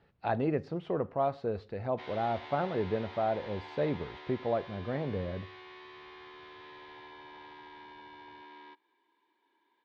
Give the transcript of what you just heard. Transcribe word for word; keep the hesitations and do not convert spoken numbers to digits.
I needed some sort of process to help what I finally identified as savers, people like my granddad.